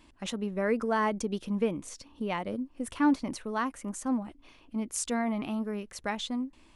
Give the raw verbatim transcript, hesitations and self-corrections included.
I shall be very glad to be convinced," he added, his countenance relaxing somewhat in its stern and angry expression.